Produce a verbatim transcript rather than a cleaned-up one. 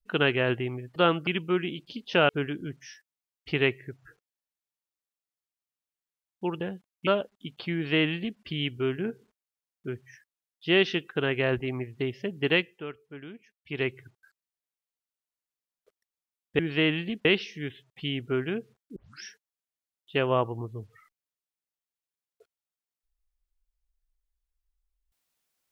Bakına geldiğimizde buradan bir bölü iki çarpı bölü üç pi küp. Burada da iki yüz elli pi bölü üç. C şıkkına geldiğimizde ise direkt dört bölü üç pi küp. beş yüz elli beş yüz pi bölü üç cevabımız olur.